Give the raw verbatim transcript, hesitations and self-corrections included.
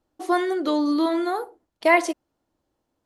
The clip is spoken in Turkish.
kafanın doluluğunu gerçekten